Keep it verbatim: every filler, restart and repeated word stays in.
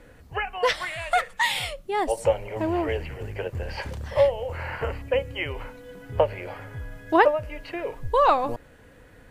Rebel apprehended! Yes. Well done, you're really, really good at this. Oh, thank you. Love you. What? I love you too. Whoa.